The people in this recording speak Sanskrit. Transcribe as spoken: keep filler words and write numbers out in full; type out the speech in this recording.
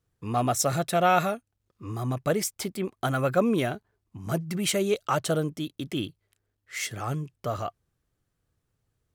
मम सहचराः मम परिस्थितिम् अनवगम्य मद्विषये आचरन्ति इति श्रान्तः।